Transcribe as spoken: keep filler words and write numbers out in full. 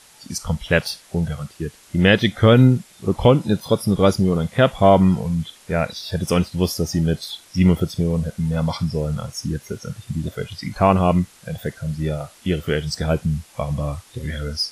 die ist komplett ungarantiert. Die Magic können oder konnten jetzt trotzdem nur dreißig Millionen an Cap haben und ja, ich hätte jetzt auch nicht gewusst, dass sie mit siebenundvierzig Millionen hätten mehr machen sollen, als sie jetzt letztendlich in dieser Free Agency getan haben. Im Endeffekt haben sie ja ihre Free Agents gehalten, Bamba, Gary Harris